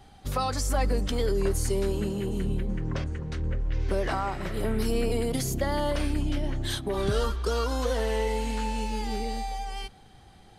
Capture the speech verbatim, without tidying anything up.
Fall just like a guillotine, but I am here to stay, won't look away.